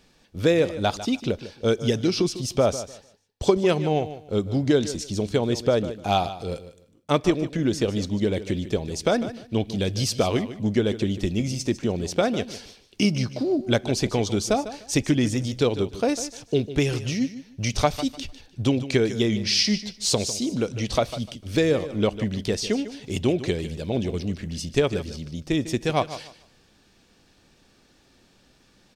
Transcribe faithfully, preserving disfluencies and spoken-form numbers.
vers l'article, euh, il y a deux choses qui se passent. Premièrement, euh, Google, c'est ce qu'ils ont fait en Espagne, a euh, interrompu le service Google Actualité en Espagne, donc il a disparu, Google Actualité n'existait plus en Espagne, et du coup, la conséquence de ça, c'est que les éditeurs de presse ont perdu du trafic. Donc, euh, il y a une chute sensible du trafic vers leurs publications, et donc, euh, évidemment, du revenu publicitaire, de la visibilité, et cetera.